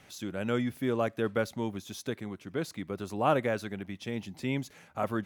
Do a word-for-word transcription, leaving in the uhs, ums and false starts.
suit. I know you feel like their best move is just sticking with Trubisky, but there's a lot of guys that are going to be changing teams. I've heard